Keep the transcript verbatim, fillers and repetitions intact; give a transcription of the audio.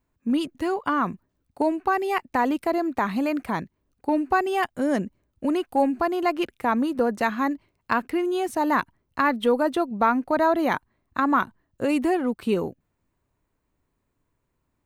ᱢᱤᱫ ᱫᱷᱟᱣ ᱟᱢ ᱠᱳᱢᱯᱟᱱᱤᱭᱟᱜ ᱛᱟᱹᱞᱤᱠᱟᱨᱮᱢ ᱛᱟᱦᱮᱸ ᱞᱮᱱᱠᱷᱟᱱ, ᱠᱳᱢᱯᱟᱱᱤᱭᱟᱜ ᱟᱹᱱ ᱩᱱᱤ ᱠᱳᱢᱯᱟᱱᱤ ᱞᱟᱹᱜᱤᱫ ᱠᱟᱹᱢᱤᱭ ᱫᱚ ᱡᱟᱦᱟᱱ ᱟᱹᱠᱷᱨᱤᱧᱤᱭᱟᱹ ᱥᱟᱞᱟᱜ ᱟᱨ ᱡᱳᱜᱟᱡᱳᱜ ᱵᱟᱝ ᱠᱚᱨᱟᱣ ᱨᱮᱭᱟᱜ ᱟᱢᱟᱜ ᱟᱹᱭᱫᱷᱟᱹᱨ ᱨᱩᱠᱷᱤᱭᱟᱹᱣ ᱾